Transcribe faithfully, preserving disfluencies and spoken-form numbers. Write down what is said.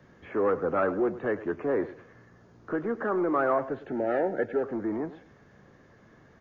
Sure that I would take your case. Could you come to my office tomorrow at your convenience?